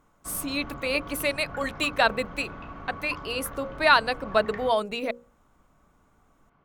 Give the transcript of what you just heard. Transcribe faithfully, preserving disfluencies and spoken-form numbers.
Seat 'ਤੇ ਕਿਸੇ ਨੇ ਉਲਟੀ ਕਰ ਦਿੱਤੀ ਅਤੇ ਇਸ ਤੋਂ ਭਿਆਨਕ ਬਦਬੂ ਆਉਂਦੀ ਹੈ।